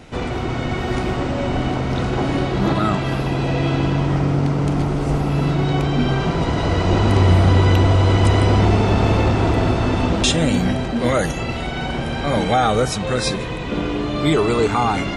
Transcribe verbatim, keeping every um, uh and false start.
Shane, boy. Oh, wow, that's impressive. We are really high.